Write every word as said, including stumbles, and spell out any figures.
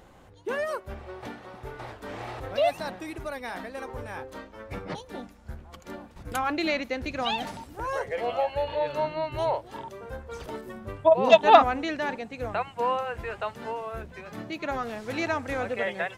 Sir தூக்கிட்டு போறாங்க கல்யாண பொண்ணு. நான் வண்டில ஏறி தெந்திக்குறேன். மோ மோ மோ மோ வண்டில தான் இருக்கேன். தீக்குறோம். தம்போ சிவ தம்போ சிவ தீக்குறோம் வாங்க. வெளிய தான் அப்படியே வந்து பாருங்க.